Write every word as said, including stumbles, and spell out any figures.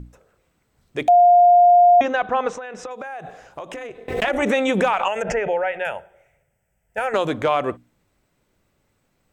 The in that promised land so bad. Okay, everything you've got on the table right now. I don't know that God